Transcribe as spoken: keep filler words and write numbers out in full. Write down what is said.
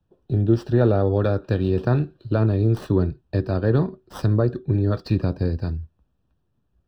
Industria-laborategietan lan egin zuen, eta gero, zenbait unibertsitateetan.